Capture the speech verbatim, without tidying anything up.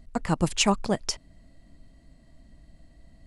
A cup of chocolate.